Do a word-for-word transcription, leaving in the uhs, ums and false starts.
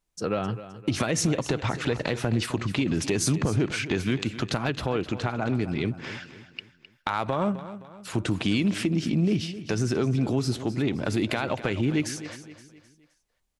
Oder ich weiß nicht, ob der Park vielleicht einfach nicht fotogen ist. Der ist super hübsch, der ist wirklich total toll, total angenehm. Aber fotogen finde ich ihn nicht. Das ist irgendwie ein großes Problem. Also egal, auch bei Helix,